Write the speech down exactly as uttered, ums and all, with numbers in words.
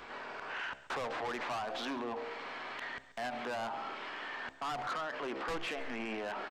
twelve forty-five Zulu. And uh, I'm currently approaching the uh,